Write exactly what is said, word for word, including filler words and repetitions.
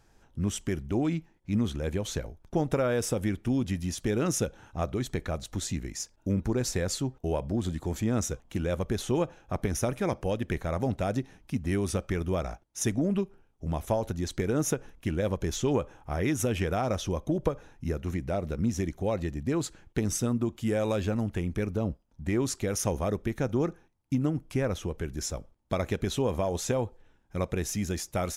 nos perdoe e nos leve ao céu. Contra essa virtude de esperança, há dois pecados possíveis. Um por excesso ou abuso de confiança, que leva a pessoa a pensar que ela pode pecar à vontade, que Deus a perdoará. Segundo, uma falta de esperança que leva a pessoa a exagerar a sua culpa e a duvidar da misericórdia de Deus, pensando que ela já não tem perdão. Deus quer salvar o pecador e não quer a sua perdição. Para que a pessoa vá ao céu, ela precisa estar